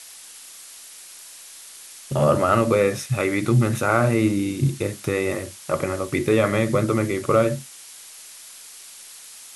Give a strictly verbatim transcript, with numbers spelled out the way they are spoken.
No, hermano, pues ahí vi tus mensajes y este, apenas los vi te llamé, cuéntame qué hay por ahí.